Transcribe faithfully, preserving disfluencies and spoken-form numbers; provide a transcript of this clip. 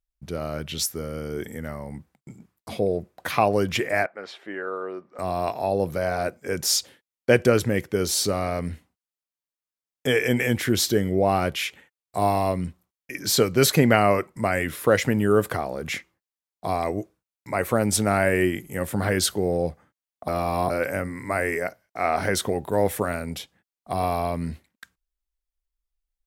uh, just the, you know, whole college atmosphere, uh, all of that. It's, that does make this um, an interesting watch. Um, so this came out my freshman year of college. Uh, my friends and I, you know, from high school, uh, and my uh, high school girlfriend, um,